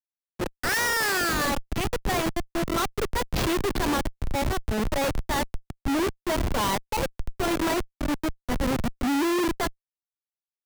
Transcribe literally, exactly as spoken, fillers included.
Ah, esse daí é um aplicativo chamado Telegram, para estar no celular.